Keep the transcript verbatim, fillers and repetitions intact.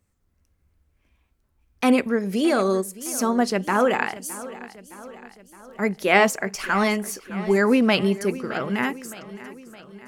And it reveals, and it reveals so much about us, so much about us, our gifts, our talents, where we might need to grow next.